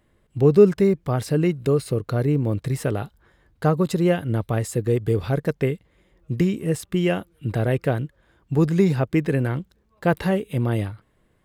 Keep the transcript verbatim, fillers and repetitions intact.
ᱵᱚᱫᱚᱞᱛᱮ, ᱯᱟᱨᱥᱟᱞᱤᱡ ᱫᱚ ᱥᱚᱨᱠᱟᱨᱤ ᱢᱚᱱᱛᱨᱤ ᱥᱟᱞᱟᱜ ᱠᱟᱜᱚᱡᱽ ᱨᱮᱭᱟᱜ ᱱᱟᱯᱟᱭ ᱥᱟᱹᱜᱟᱹᱭ ᱵᱮᱣᱦᱟᱨ ᱠᱟᱛᱮ ᱰᱤᱹᱮᱥᱹᱯᱤ ᱟᱜ ᱫᱟᱨᱟᱭᱠᱟᱱ ᱵᱩᱫᱞᱤ ᱦᱟᱹᱯᱤᱫ ᱨᱮᱱᱟᱜ ᱠᱟᱛᱷᱟᱭ ᱮᱢᱟᱭᱟ ᱾